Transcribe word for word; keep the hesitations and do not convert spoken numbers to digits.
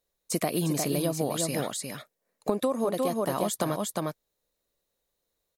sitä ihmisille, sitä ihmisille jo vuosia. Jo vuosia. Kun turhuudet, Kun turhuudet jättää ostamatta, ostamatta